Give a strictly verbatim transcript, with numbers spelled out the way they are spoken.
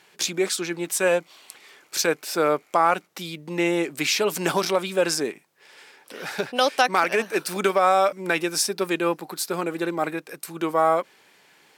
Příběh Služebnice před pár týdny vyšel v nehořlavý verzi. No tak... Margaret Atwoodová, najděte si to video, pokud jste ho neviděli, Margaret Atwoodová